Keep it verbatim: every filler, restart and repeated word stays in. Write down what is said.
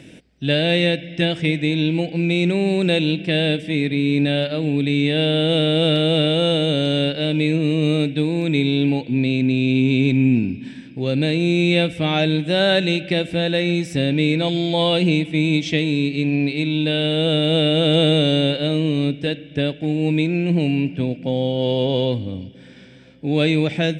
لا يتخذ المؤمنون الكافرين أولياء من دون المؤمنين ومن يفعل ذلك فليس من الله في شيء إلا أن تتقوا منهم تقاه ويحذر